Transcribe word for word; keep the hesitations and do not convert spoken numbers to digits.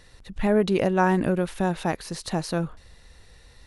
to parody a line out of Fairfax's Tasso.